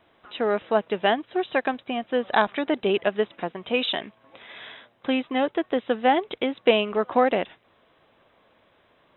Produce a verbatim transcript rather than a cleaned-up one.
to reflect events or circumstances after the date of this presentation. Please note that this event is being recorded.